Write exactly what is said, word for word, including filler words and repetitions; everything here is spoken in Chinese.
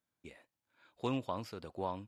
眼，昏黄色的光